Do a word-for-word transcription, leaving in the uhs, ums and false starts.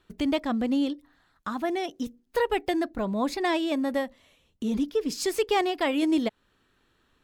ത്തിന്റെ കമ്പനിയിൽ അവന് ഇത്ര പെട്ടെന്ന് പ്രൊമോഷനായി എന്നത് എനിക്ക് വിശ്വസിക്കാനേ കഴിയുന്നില്ല.